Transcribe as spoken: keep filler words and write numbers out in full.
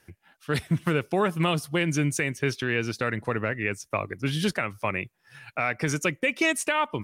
for, for the fourth most wins in Saints history as a starting quarterback against the Falcons, which is just kind of funny because uh, it's like they can't stop him.